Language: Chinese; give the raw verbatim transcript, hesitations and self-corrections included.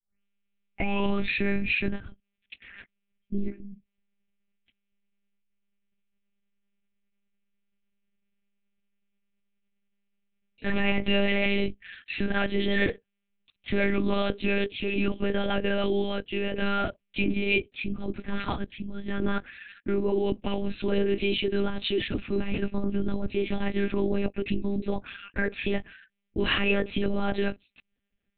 哦，是是的，嗯对对，是的，就是就是如果就是去用回到那个我觉得经济情况不太好的情况下呢，如果我把我所有的积蓄都拿去首付买一个房子，那我接下来就是说我也不停工作，而且我还要计划着